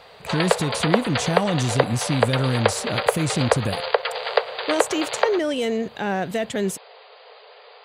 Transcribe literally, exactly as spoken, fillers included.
characteristics or even challenges that you see veterans uh, facing today? Well, Steve, ten million uh, veterans